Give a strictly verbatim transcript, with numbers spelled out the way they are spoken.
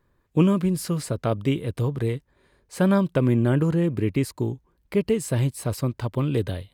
ᱩᱱᱚᱵᱤᱝᱥᱚ ᱥᱚᱛᱟᱵᱫᱤ ᱮᱛᱚᱦᱚᱵ ᱨᱮ ᱥᱟᱱᱟᱢ ᱛᱟᱢᱤᱞᱱᱟᱲᱩ ᱨᱮ ᱵᱨᱤᱴᱤᱥ ᱠᱚ ᱠᱮᱴᱮᱡ ᱥᱟᱹᱦᱤᱡ ᱥᱟᱥᱚᱱ ᱛᱷᱟᱯᱚᱱ ᱞᱮᱫᱟᱭ ᱾